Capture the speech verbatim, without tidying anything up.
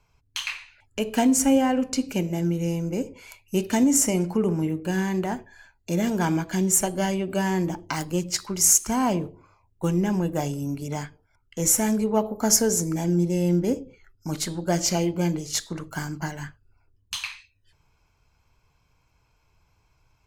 Ekkanisa ya Lutikko e Namirembe y'ekkanisa enkulu mu Uganda era ng'amakanisa ga Uganda ag'Ekikristaayo gonna mwe gayingira. Esangibwa ku kasozi Namirembe mu kibuga kya Uganda ekikulu Kampala.